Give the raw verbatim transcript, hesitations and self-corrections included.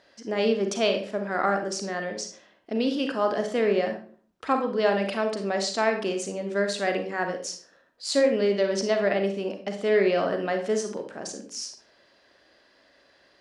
naivete from her artless manners, and me he called Etheria, probably on account of my stargazing and verse-writing habits. Certainly there was never anything ethereal in my visible presence.